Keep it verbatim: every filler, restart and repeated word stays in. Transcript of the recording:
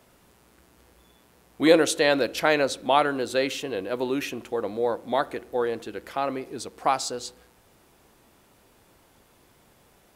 We understand that China's modernization and evolution toward a more market-oriented economy is a process